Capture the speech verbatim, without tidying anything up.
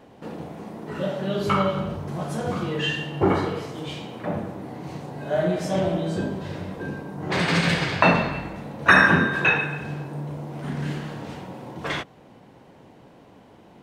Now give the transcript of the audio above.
Как говорится, двадцатки ешь, на всякий случай. А они в самом низу.